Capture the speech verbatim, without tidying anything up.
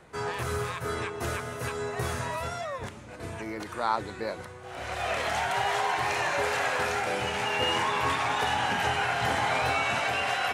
The bigger the crowd, the better.